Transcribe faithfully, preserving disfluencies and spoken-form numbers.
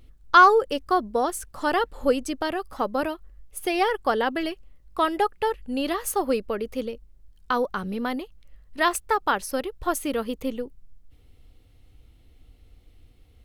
ଆଉ ଏକ ବସ୍ ଖରାପ ହୋଇଯିବାର ଖବର ସେୟାର କଲାବେଳେ କଣ୍ଡକ୍ଟର ନିରାଶ ହୋଇପଡ଼ିଥିଲେ, ଆଉ ଆମେମାନେ ରାସ୍ତା ପାର୍ଶ୍ୱରେ ଫସି ରହିଥିଲୁ।